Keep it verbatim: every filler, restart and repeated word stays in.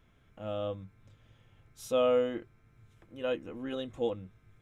Um, so, you know, really important.